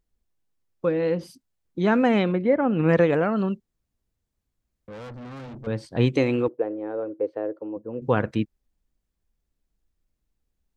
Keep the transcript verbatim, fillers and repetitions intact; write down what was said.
Pues ya me, me dieron, me regalaron un reloj, ¿no? Y pues ahí tengo planeado empezar como que un cuartito.